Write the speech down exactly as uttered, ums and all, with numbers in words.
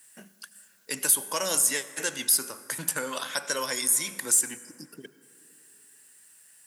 انت سكرها الزياده بيبسطك انت حتى لو هيأذيك بس بيبسطك.